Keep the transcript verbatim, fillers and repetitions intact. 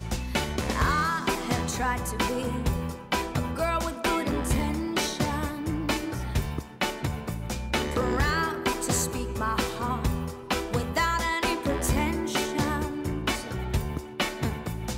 I have tried to be a girl with good intentions, proud to speak my heart without any pretensions.